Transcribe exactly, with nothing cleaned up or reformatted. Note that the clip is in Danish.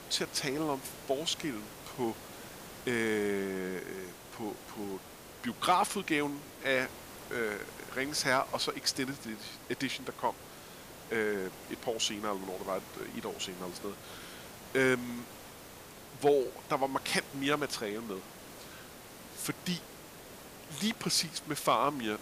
til at tale om forskellen på, øh, på, på biografudgaven af øh, Ringenes Herre, og så Extended Edition, der kom øh, et par år senere, eller når det var et, et år senere, eller sådan noget. Øhm, hvor der var markant mere materiale med. Fordi lige præcis med Faramir,